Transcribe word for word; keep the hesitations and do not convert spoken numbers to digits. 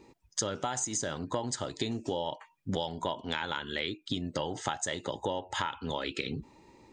在巴士上，剛才經過旺角雅蘭里，見到發仔哥哥拍外景。